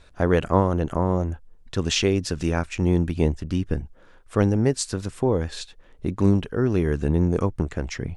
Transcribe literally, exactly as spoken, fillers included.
I read on and on, till the shades of the afternoon began to deepen, for in the midst of the forest it gloomed earlier than in the open country.